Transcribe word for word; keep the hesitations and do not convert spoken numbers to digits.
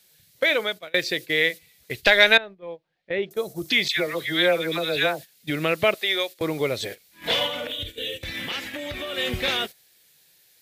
Pero me parece que está ganando eh, y con justicia los rojiverde más allá de un mal partido por un gol a cero.